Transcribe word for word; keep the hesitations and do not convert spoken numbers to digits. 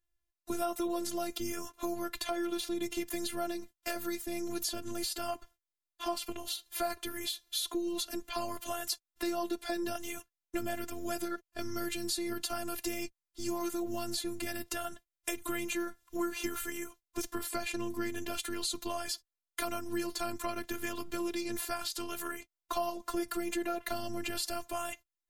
Without the ones like you, who work tirelessly to keep things running, everything would suddenly stop. Hospitals, factories, schools, and power plants, they all depend on you. No matter the weather, emergency, or time of day, you're the ones who get it done. At Grainger, we're here for you, with professional-grade industrial supplies. Count on real-time product availability and fast delivery. Call, click Grainger dot com, or just stop by.